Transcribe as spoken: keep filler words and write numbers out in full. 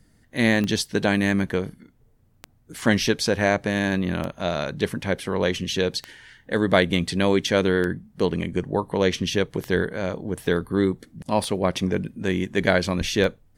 and just the dynamic of friendships that happen, you know, uh, different types of relationships, everybody getting to know each other, building a good work relationship with their uh, with their group. Also watching the, the the guys on the ship